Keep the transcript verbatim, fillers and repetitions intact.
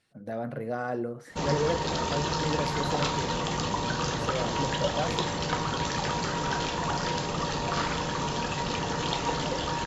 daban regalos. Y algo muy gracioso era que, o sea, los papás